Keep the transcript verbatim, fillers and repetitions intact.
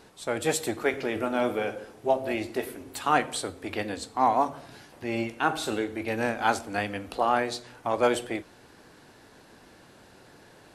So just to quickly run over what these different types of beginners are, the absolute beginner, as the name implies, are those people